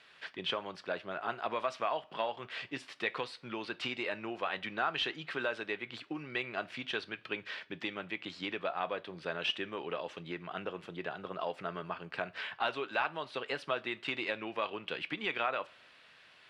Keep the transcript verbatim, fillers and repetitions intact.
Den schauen wir uns gleich mal an. Aber was wir auch brauchen, ist der kostenlose T D R Nova. Ein dynamischer Equalizer, der wirklich Unmengen an Features mitbringt, mit dem man wirklich jede Bearbeitung seiner Stimme oder auch von jedem anderen, von jeder anderen Aufnahme machen kann. Also laden wir uns doch erstmal den T D R Nova runter. Ich bin hier gerade auf